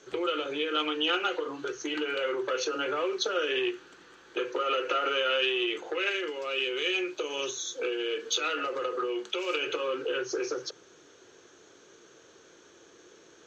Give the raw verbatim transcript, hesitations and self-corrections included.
tour a las diez de la mañana con un desfile de agrupaciones gauchas y después a la tarde hay juegos, hay eventos, eh, charlas para productores, todo esas